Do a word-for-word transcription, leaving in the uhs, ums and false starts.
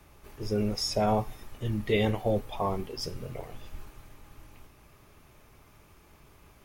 is in the south and Dan Hole Pond is in the north.